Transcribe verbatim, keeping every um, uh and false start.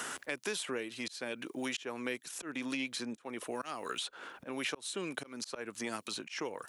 At this rate, he said, we shall make thirty leagues in twenty-four hours, and we shall soon come in sight of the opposite shore.